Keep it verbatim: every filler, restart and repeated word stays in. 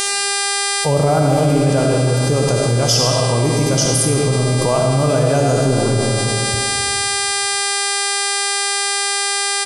Horra neoliberalen urteotako erasoak politika sozioekonomikoa nola eraldatu duen.